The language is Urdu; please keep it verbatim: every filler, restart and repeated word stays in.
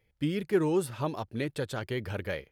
پیر کے روز ہم اپنے چچا کے گھر گئے۔